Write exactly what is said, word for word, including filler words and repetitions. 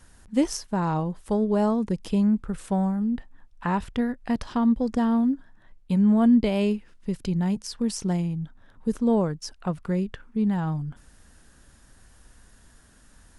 This vow full well the king performed, after at Humbledown in one day fifty knights were slain, with lords of great renown.